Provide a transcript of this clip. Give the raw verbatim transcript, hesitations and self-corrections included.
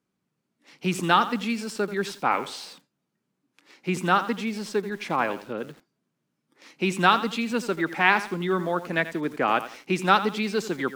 He's not the Jesus of your spouse. He's not the Jesus of your childhood. He's not the Jesus of your past when you were more connected with God. He's not the Jesus of your